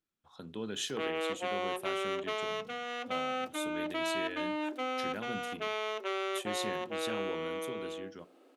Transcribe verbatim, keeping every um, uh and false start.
很多的设备其实都会发生这种呃所谓的一些质量问题、缺陷。你像我们做的其实主要